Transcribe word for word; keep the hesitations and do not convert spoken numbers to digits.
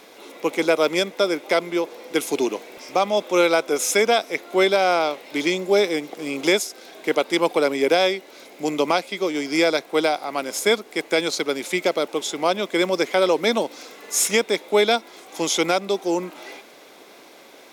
porque es la herramienta del cambio del futuro. Vamos por la tercera escuela bilingüe en, en inglés, que partimos con la Millaray, Mundo Mágico y hoy día la escuela Amanecer, que este año se planifica para el próximo año. Queremos dejar a lo menos siete escuelas funcionando con